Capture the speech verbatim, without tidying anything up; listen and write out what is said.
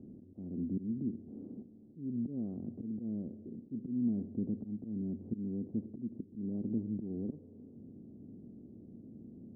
Airbnb. И да, когда ты понимаешь, что эта компания оценивается в тридцать миллиардов долларов,